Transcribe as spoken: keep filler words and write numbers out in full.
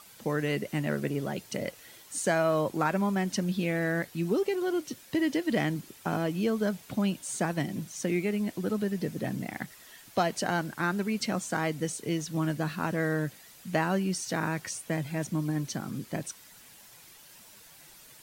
ported and everybody liked it. So a lot of momentum here. You will get a little d- bit of dividend, uh, yield of zero point seven. So you're getting a little bit of dividend there. But um, on the retail side, this is one of the hotter value stocks that has momentum. That's